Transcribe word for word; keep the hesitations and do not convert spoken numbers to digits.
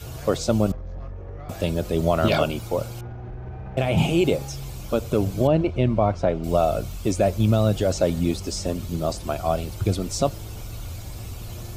or someone thing that they want our yeah. money for. And I hate it. But the one inbox I love is that email address I use to send emails to my audience, because when something